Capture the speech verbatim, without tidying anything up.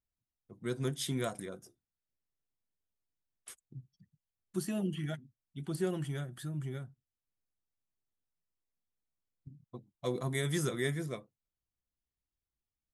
Eu prometo não te xingar, tá ligado? Impossível não me xingar. Impossível não me xingar. Impossível não me xingar. Al- alguém avisa, alguém avisa, Léo.